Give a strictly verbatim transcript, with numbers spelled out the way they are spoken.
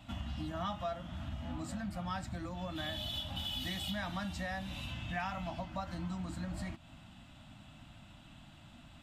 यहाँ पर मुस्लिम समाज के लोगों ने देश में अमन चैन, प्यार, मोहब्बत हिंदू मुस्लिम से